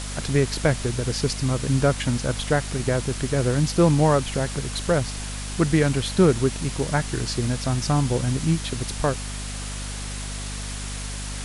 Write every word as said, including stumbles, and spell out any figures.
to be expected that a system of inductions abstractly gathered together and still more abstractly expressed would be understood with equal accuracy in its ensemble and each of its parts.